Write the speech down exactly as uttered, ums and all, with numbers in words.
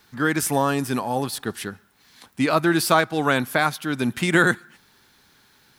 Greatest lines in all of Scripture. The other disciple ran faster than Peter.